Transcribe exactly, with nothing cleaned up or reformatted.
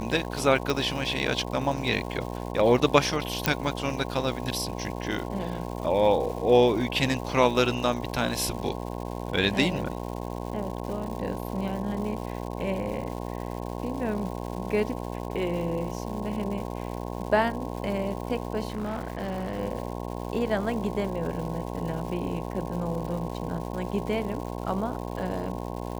de kız arkadaşıma şeyi açıklamam gerekiyor. Ya orada başörtüsü takmak zorunda kalabilirsin çünkü evet. o, o ülkenin kurallarından bir tanesi bu. Öyle evet. değil mi? Evet, doğru diyorsun. Yani hani e, bilmiyorum, garip. E, şimdi hani ben e, tek başıma e, İran'a gidemiyorum mesela, bir kadın olduğum için. Aslında giderim ama e,